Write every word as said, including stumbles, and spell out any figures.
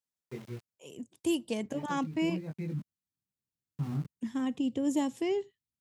ए ठीक है, तो या तो वहाँ पे टीटोज़ या फिर हाँ। हाँ, टीटोज़ या फिर?